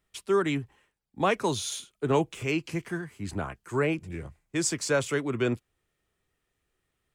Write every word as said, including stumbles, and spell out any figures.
thirty. Michael's an okay kicker. He's not great. Yeah. His success rate would have been